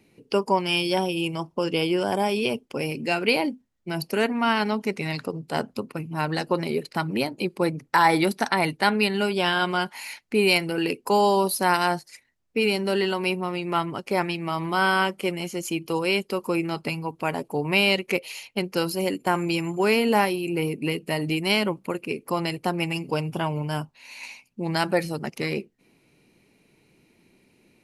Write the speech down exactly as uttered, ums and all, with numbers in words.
contacto con ella y nos podría ayudar ahí es pues Gabriel, nuestro hermano que tiene el contacto, pues habla con ellos también y pues a ellos, ta- a él también lo llama pidiéndole cosas, pidiéndole lo mismo a mi mamá que a mi mamá, que necesito esto, que hoy no tengo para comer, que entonces él también vuela y le, le da el dinero porque con él también encuentra una, una persona que